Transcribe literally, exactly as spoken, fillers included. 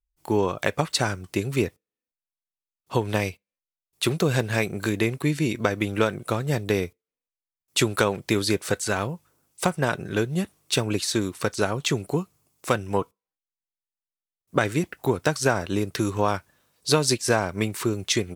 của Epoch Times tiếng Việt. Hôm nay, chúng tôi hân hạnh gửi đến quý vị bài bình luận có nhan đề Trung Cộng tiêu diệt Phật giáo, pháp nạn lớn nhất trong lịch sử Phật giáo Trung Quốc, phần một. Bài viết của tác giả Liên Thư Hoa do dịch giả Minh Phương chuyển